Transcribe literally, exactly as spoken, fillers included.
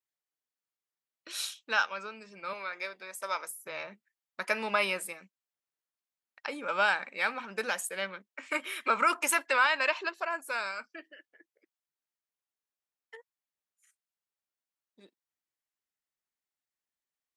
لأ ما أظنش إن هو جايب الدنيا السبعة بس مكان مميز يعني. أيوه بقى، يا عم الحمد لله على السلامة. مبروك كسبت معانا رحلة لفرنسا. ل